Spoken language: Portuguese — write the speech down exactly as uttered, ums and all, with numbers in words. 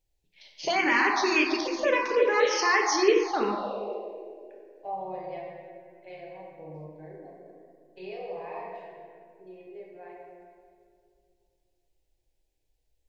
Será que, que, que será que ele vai achar disso? Olha, é uma boa pergunta. Eu acho que ele vai.